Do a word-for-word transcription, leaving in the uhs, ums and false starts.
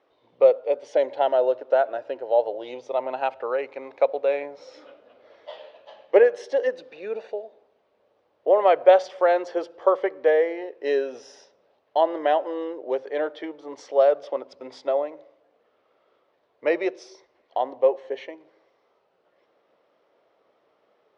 But at the same time, I look at that and I think of all the leaves that I'm going to have to rake in a couple days. But it's still, it's beautiful. One of my best friends, his perfect day is on the mountain with inner tubes and sleds when it's been snowing. Maybe it's on the boat fishing.